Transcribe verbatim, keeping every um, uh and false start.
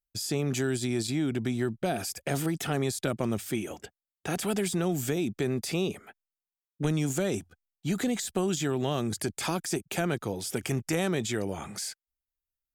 The same jersey as you to be your best every time you step on the field. That's why there's no vape in team. When you vape, you can expose your lungs to toxic chemicals that can damage your lungs.